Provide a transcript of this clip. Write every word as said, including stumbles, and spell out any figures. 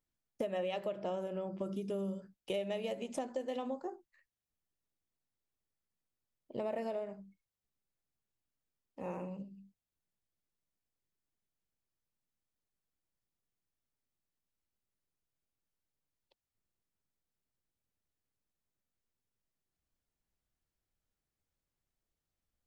Se me había cortado de nuevo un poquito. ¿Qué me habías dicho antes de la moca? La más regalona. Ah,